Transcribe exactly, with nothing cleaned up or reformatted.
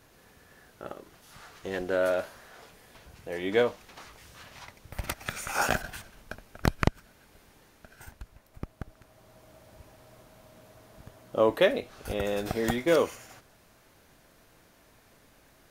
Um, and uh, there you go. Okay, and here you go.